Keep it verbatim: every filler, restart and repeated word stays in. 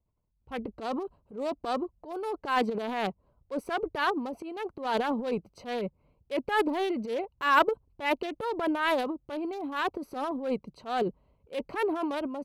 फटकब, रोपब कोनो काज रहय, ओ सबटा मशीनक द्वारा होइत छै, एतय धरि जे आब पैकेटो बनायब पहिने हाथसँ होइत छल, एखन हमर